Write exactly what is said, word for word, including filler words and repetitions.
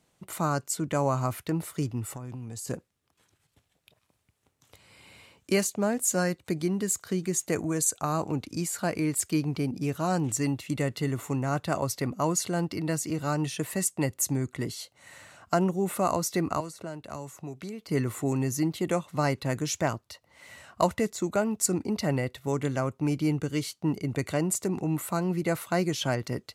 Pfad zu dauerhaftem Frieden folgen müsse. Erstmals seit Beginn des Krieges der U S A und Israels gegen den Iran sind wieder Telefonate aus dem Ausland in das iranische Festnetz möglich. Anrufe aus dem Ausland auf Mobiltelefone sind jedoch weiter gesperrt. Auch der Zugang zum Internet wurde laut Medienberichten in begrenztem Umfang wieder freigeschaltet.